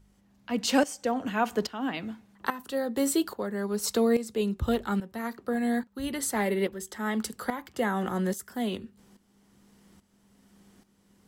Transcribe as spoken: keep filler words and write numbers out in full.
I just don't have the time. After a busy quarter with stories being put on the back burner, we decided it was time to crack down on this claim.